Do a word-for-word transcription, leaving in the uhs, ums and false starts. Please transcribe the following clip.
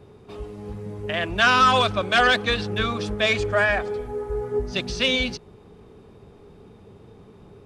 And now, if America's new spacecraft succeeds